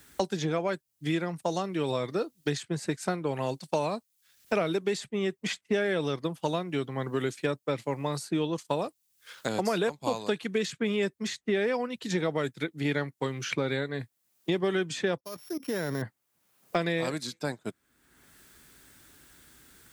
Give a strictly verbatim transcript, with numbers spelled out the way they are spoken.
altı gigabayt V RAM falan diyorlardı. beş bin seksen de on altı falan. Herhalde beş bin yetmiş Ti alırdım falan diyordum. Hani böyle fiyat performansı iyi olur falan. Evet, ama laptoptaki beş bin yetmiş Ti'ye on iki gigabayt V RAM koymuşlar yani. Niye böyle bir şey yaparsın ki yani? Hani abi cidden kötü.